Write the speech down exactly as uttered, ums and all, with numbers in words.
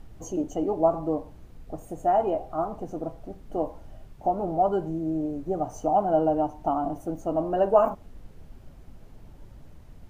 Sì, cioè io guardo queste serie anche e soprattutto come un modo di, di evasione dalla realtà, nel senso non me le guardo